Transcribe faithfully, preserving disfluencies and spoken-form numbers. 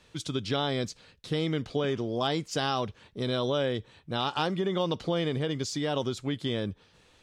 to the Giants, came and played lights out in L A. Now, I'm getting on the plane and heading to Seattle this weekend.